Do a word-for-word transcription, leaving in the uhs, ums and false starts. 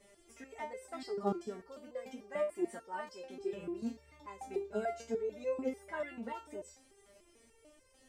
Industry and the Special Committee on COVID nineteen Vaccine Supply J K J M V has been urged to review its current vaccines